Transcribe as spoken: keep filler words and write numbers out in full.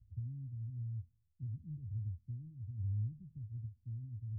können, weil ihr eben in der Produktion, also in der Logik der Produktion, und